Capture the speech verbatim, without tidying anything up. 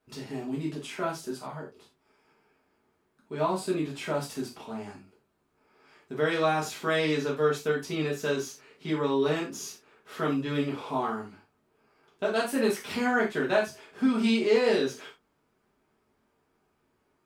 to him. We need to trust his heart. We also need to trust his plan. The very last phrase of verse thirteen, it says, he relents from doing harm. That, that's in his character. That's who he is.